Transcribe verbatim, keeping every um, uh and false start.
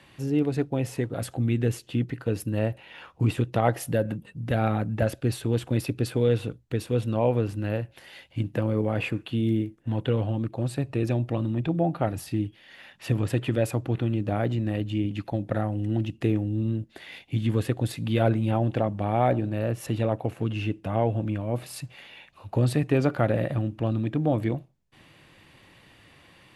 E você conhecer as comidas típicas, né? Os sotaques da, da, das pessoas, conhecer pessoas, pessoas novas, né? Então eu acho que o motorhome com certeza é um plano muito bom, cara. Se, se você tiver essa oportunidade, né, de, de comprar um, de ter um, e de você conseguir alinhar um trabalho, né? Seja lá qual for digital, home office, com certeza, cara, é, é um plano muito bom, viu?